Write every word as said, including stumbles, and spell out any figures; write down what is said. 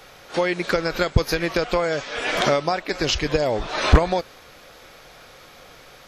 koji nikad ne treba podceniti, a to je marketinški deo, promocija.